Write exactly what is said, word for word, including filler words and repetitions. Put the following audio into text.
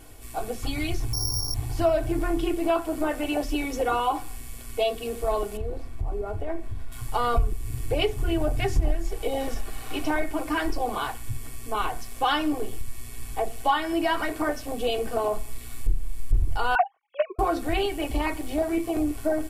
of the series. So if you've been keeping up with my video series at all, thank you for all the views, all you out there. Um, basically what this is, is the Atari Punk Console mod. Mods. Finally. I finally got my parts from Jameco. Uh, Jameco was great. They packaged everything perfect.